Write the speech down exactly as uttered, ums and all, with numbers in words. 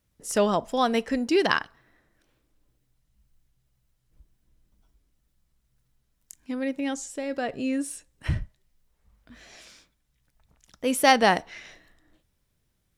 So helpful, and they couldn't do that. You have anything else to say about ease? They said that